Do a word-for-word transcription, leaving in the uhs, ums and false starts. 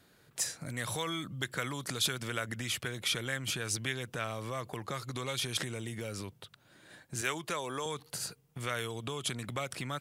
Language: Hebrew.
אני יכול בקלות לשבת ולהקדיש פרק שלם שיסביר את האהבה הכל כך גדולה שיש לי לליגה הזאת. זהות העולות והיורדות שנקבעת כמעט